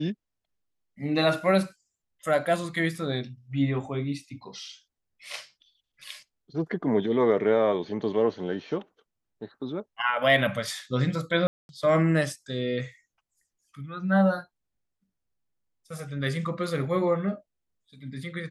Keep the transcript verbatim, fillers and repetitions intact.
¿Mm? De las peores fracasos que he visto de videojueguísticos. Pues es que como yo lo agarré a doscientos varos en la eShop, dije, pues ve. Ah, bueno, pues doscientos pesos son, este, pues no es nada. Son setenta y cinco pesos el juego, ¿no? setenta y cinco y